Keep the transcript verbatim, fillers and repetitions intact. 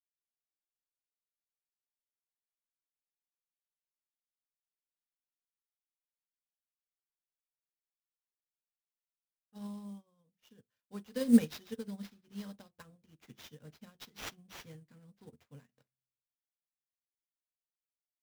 哦，是，我觉得美食这个东西一定要到当地去吃，而且要吃新鲜，刚刚做出来的。